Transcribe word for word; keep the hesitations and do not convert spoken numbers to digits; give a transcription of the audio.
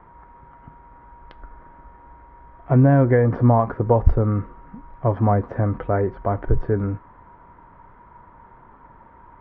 I'm now going to mark the bottom of my template by putting